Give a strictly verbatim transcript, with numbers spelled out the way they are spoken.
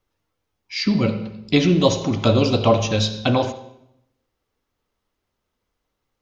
Schubert és un dels portadors de torxes en el